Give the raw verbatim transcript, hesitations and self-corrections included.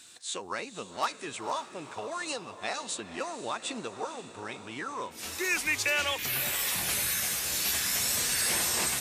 So Raven, like this Roth and Corey in the house, and you're watching the world premiere of Disney Channel.